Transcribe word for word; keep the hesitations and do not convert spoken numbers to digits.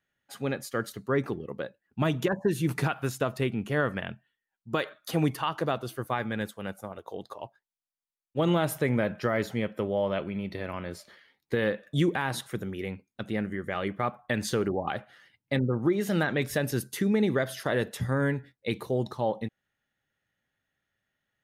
when it starts to break a little bit. My guess is you've got this stuff taken care of, man. But can we talk about this for five minutes when it's not a cold call? One last thing that drives me up the wall that we need to hit on is that you ask for the meeting at the end of your value prop, and so do I. And the reason that makes sense is too many reps try to turn a cold call into